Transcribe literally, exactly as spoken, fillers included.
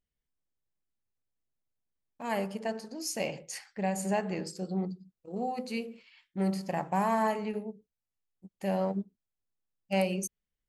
Ah, aqui tá tudo certo, graças a Deus. Todo mundo com saúde, muito trabalho. Então, é isso.